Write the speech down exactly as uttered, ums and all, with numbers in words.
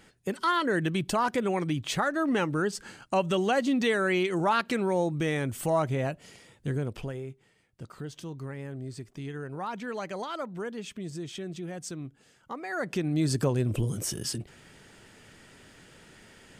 An honor to be talking to one of the charter members of the legendary rock and roll band Foghat. They're going to play the Crystal Grand Music Theater. And Roger, like a lot of British musicians, you had some American musical influences. And